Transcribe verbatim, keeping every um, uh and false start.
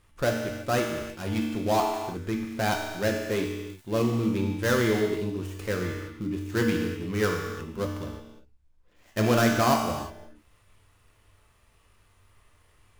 pressed excitement, I used to watch for the big, fat, red-faced, slow-moving, very old English carrier who distributed the Mirror in Brooklyn. And when I got one,